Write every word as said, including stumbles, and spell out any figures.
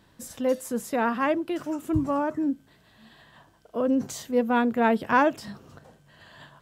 Ist letztes Jahr heimgerufen worden und wir waren gleich alt.